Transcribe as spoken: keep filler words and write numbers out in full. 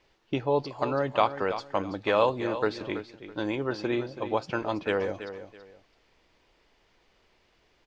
He holds honorary doctorates from McGill University and the University of Western Ontario.